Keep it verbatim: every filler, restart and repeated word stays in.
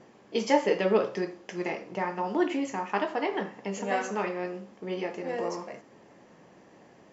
it's just that the road to to that their normal dreams are harder for them lah and sometimes not even really attainable